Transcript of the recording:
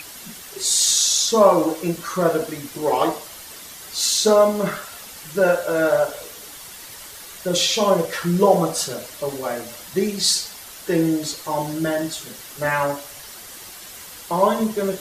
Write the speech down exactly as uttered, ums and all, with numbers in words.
so incredibly bright. Some that uh, they'll shine a kilometre away. These things are mental. Now, I'm going to